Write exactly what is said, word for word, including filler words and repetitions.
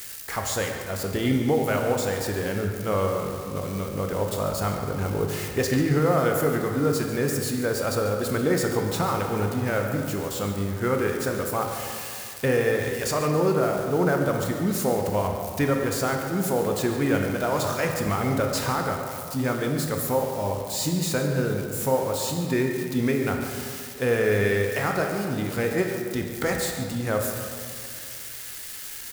kausalt. Altså det ene må være årsag til det andet, når, når, når det optræder sammen på den her måde. Jeg skal lige høre, før vi går videre til det næste, Silas, altså hvis man læser kommentarerne under de her videoer, som vi hørte eksempler fra, øh, ja, så er der noget, der, nogle af dem, der måske udfordrer det, der bliver sagt, udfordrer teorierne, men der er også rigtig mange, der takker de her mennesker for at sige sandheden, for at sige det, de mener. Øh, er der egentlig reel debat i de her